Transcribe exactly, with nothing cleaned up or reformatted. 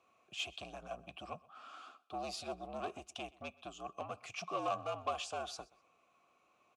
şekillenen bir durum. Dolayısıyla bunlara etki etmek de zor. Ama küçük alandan başlarsak,